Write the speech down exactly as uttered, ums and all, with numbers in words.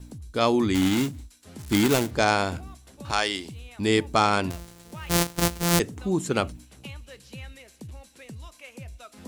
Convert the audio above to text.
เกาหลีศรีลังกาไทยเนปาลเจ็ดผู้สนับ